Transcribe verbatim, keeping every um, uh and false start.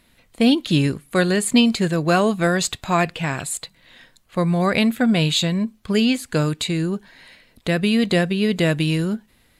Thank you for listening to the Well-Versed podcast. For more information, please go to w w w